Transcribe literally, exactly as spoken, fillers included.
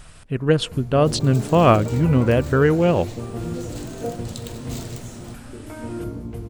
It rests with Dodson and Fogg. You know that very well.